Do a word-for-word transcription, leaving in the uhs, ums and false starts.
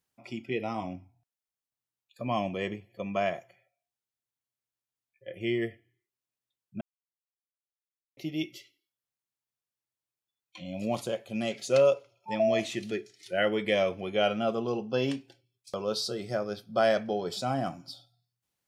Keep it on. Come on, baby. Come back. Right here. It. And once that connects up, then we should be, there we go. We got another little beep. So let's see how this bad boy sounds.